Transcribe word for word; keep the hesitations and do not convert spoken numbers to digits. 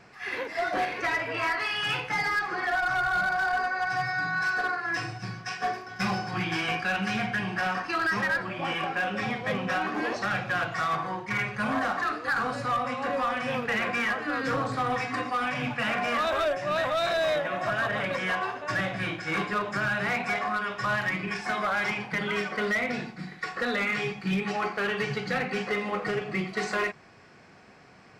चढ़ गया वे कलामरो क्यों कुड़िए करनी दंगा क्यों ना कुड़िए करनी दंगा साडा तां हो गया कंगा दो सौ विच पानी पै गया दो सौ विच पानी पै गया जो रह गया मैं इत्थे जो रह गया और पर ही सवारी कली कलैणी कलैणी थी मोटर विच चढ़ गई ते मोटर विच सड़